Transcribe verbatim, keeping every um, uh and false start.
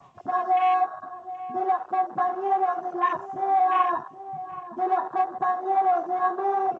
de los compañeros de la C E A, de los compañeros de A M E,